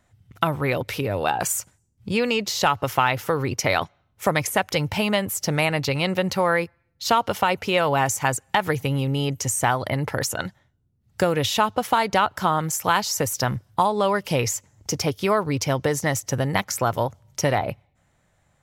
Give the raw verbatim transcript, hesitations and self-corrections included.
A real P O S. You need Shopify for retail. From accepting payments to managing inventory, Shopify P O S has everything you need to sell in person. Go to shopify.com slash system, all lowercase, to take your retail business to the next level today.